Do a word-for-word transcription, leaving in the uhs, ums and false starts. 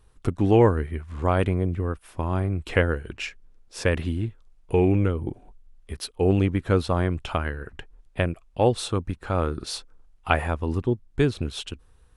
the glory of riding in your fine carriage," said he. "Oh no, it's only because I am tired, and also because I have a little business to do."